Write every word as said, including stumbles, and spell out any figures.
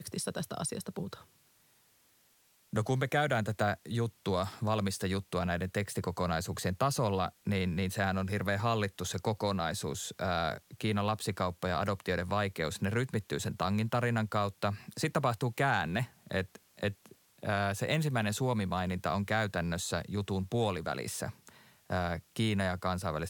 tekstissä tästä asiasta puhutaan? No kun me käydään tätä juttua, valmista juttua näiden tekstikokonaisuuksien tasolla, niin, niin sehän on hirveän hallittu se kokonaisuus. Ää, Kiinan lapsikauppa ja adoptioiden vaikeus, ne rytmittyy sen Tangin tarinan kautta. Sitten tapahtuu käänne, että et, se ensimmäinen Suomi-maininta on käytännössä jutun puolivälissä. Ää, Kiina ja kansainväliset